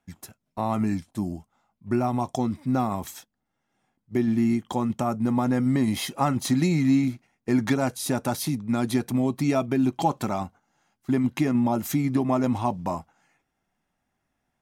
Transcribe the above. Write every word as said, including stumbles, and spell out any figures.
għamiltu bla ma kont naf, billi kont għadni ma nemminx, anzi lili il-grazzja ta' sidna ġiet mogħtija bil-kotra flimkien mal-fidu mal-imħabba.